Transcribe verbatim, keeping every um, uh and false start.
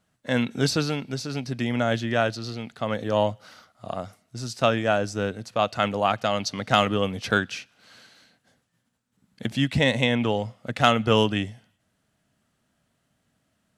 And this isn't this isn't to demonize you guys. This isn't to come at y'all. Uh, this is to tell you guys that it's about time to lock down on some accountability in the church. If you can't handle accountability